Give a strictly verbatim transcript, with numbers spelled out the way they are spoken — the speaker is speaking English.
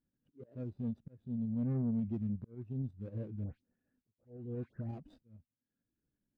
Yeah, especially in the winter when we get inversions, the the, the cold air traps the